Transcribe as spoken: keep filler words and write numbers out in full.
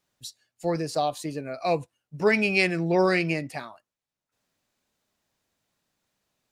for this offseason of bringing in and luring in talent.